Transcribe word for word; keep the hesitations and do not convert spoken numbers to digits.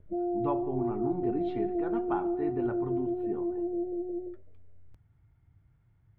dopo una lunga ricerca da parte della produzione.